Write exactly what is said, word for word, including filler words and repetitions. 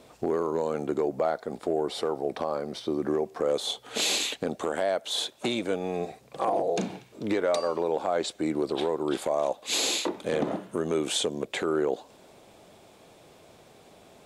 We're going to go back and forth several times to the drill press, and perhaps even I'll get out our little high speed with a rotary file and remove some material.